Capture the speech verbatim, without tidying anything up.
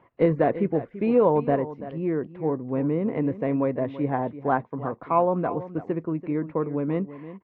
is that people feel that it's geared toward women in the same way that she had flack from her column that was specifically geared toward women.